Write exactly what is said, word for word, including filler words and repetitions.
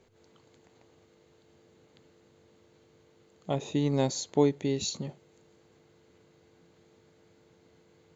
афина спой песню